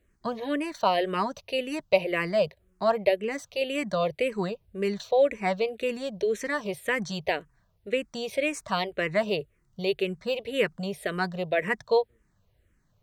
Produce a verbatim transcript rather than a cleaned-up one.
उन्होंने फ़ालमाउथ के लिए पहला लेग और डगलस के लिए दौड़ते हुए मिलफ़ोर्ड हैवन के लिए दूसरा हिस्सा जीता, वे तीसरे स्थान पर रहे, लेकिन फिर भी अपनी समग्र बढ़त को